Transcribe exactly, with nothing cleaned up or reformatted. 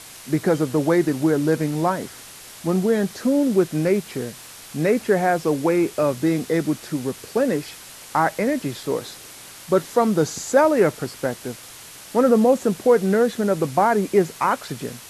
because of the way that we're living life. When we're in tune with nature, nature has a way of being able to replenish our energy source. But from the cellular perspective, one of the most important nourishment of the body is oxygen.